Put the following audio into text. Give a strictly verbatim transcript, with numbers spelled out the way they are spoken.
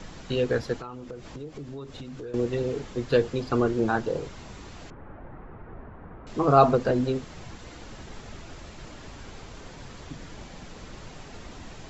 ये कैसे काम करती है, तो वो चीज़ जो है मुझे एग्जैक्टली समझ में आ जाए। और आप बताइए।